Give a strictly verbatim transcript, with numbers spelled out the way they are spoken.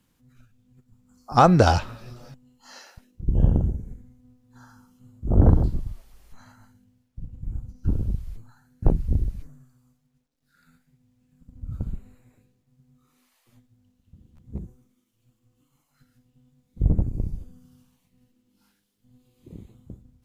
Anda.